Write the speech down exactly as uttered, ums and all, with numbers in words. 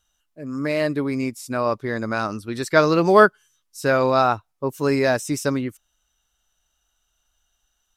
And man, do we need snow up here in the mountains. We just got a little more. So uh, hopefully uh, see some of you.